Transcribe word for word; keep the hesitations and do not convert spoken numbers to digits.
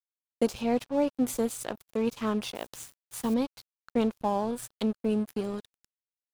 The territory consists of three townships: Summit, Grand Falls, and Greenfield.